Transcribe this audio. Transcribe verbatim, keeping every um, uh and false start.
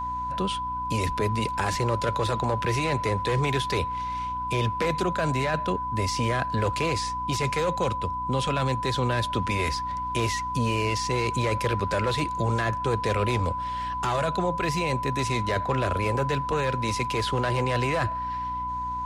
y después hacen otra cosa como presidente. Entonces, mire usted, el Petro candidato decía lo que es y se quedó corto. No solamente es una estupidez, es y es eh, y hay que reputarlo así, un acto de terrorismo. Ahora como presidente, es decir, ya con las riendas del poder, dice que es una genialidad.